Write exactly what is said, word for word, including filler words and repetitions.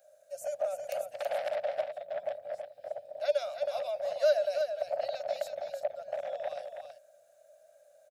täna avame Jõelähtme neljateistkümnendat hooaega.